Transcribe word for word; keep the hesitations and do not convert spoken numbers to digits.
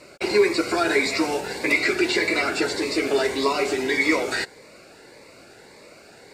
You into Friday's draw, and you could be checking out Justin Timberlake live in New York.